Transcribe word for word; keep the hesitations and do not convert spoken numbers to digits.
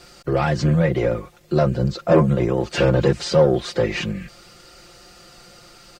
Horizon Radio, London's only alternative soul station.